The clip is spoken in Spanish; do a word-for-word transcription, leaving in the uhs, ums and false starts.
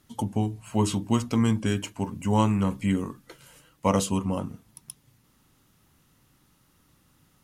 El horóscopo fue supuestamente hecho por Joan Napier para su hermano.